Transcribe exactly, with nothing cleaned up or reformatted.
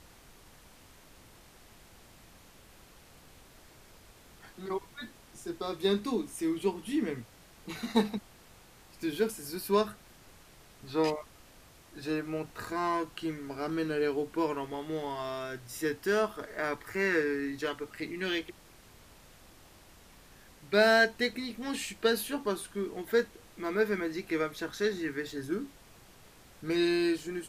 Mais en fait, c'est pas bientôt, c'est aujourd'hui même. Je te jure, c'est ce soir. Genre, j'ai mon train qui me ramène à l'aéroport normalement à dix-sept heures. Et après, euh, j'ai à peu près une heure et quelques. Bah, techniquement, je suis pas sûr parce que, en fait, ma meuf, elle m'a dit qu'elle va me chercher, j'y vais chez eux. Mais je ne